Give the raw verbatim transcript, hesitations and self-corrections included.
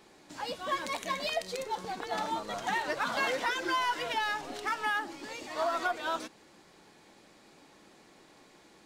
Are you putting this on YouTube or something? I've got a camera over here. Camera. Oh, I'll grab it off.